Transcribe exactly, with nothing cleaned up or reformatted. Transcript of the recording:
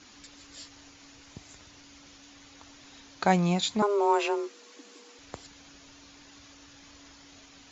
конечно можем